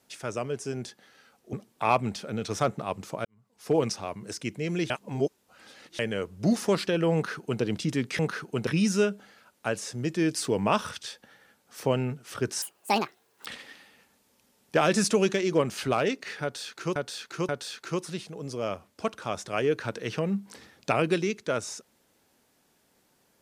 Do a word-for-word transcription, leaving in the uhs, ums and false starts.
versammelt sind und Abend, einen interessanten Abend vor allem vor uns haben. Es geht nämlich um eine Buchvorstellung unter dem Titel Krieg und Krise als Mittel zur Macht von Fritz Sellner. Der Althistoriker Egon Fleig hat, kür hat, kür hat kürzlich in unserer Podcast-Reihe Kat Echon dargelegt, dass